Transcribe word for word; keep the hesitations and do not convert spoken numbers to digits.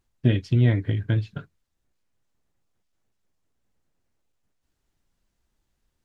对，经验可以分享。